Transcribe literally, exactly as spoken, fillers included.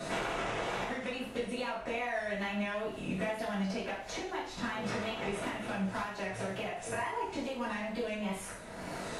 everybody's busy out there, and I know you guys don't want to take up too much time to make these kind of fun projects or gifts. What I like to do when I'm doing this